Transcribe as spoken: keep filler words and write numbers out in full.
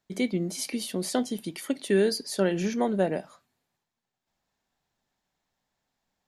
d'une discussion scientifique fructueuse sur les jugements de valeur.